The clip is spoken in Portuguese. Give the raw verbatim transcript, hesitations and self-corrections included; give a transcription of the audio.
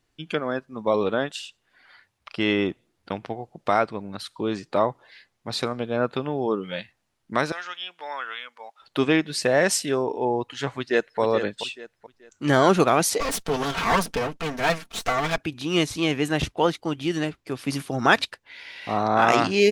Sim, que eu não entro no Valorant, porque tô um pouco ocupado com algumas coisas e tal. Mas se eu não me engano, eu tô no ouro, velho. Mas é um joguinho bom, é um joguinho bom. Tu veio do C S ou, ou tu já foi direto pro Valorant? Não, eu jogava C S, pô, Lan House, pegava um pendrive, instalava rapidinho, assim, às vezes na escola escondido, né? Porque eu fiz informática. Ah, Aí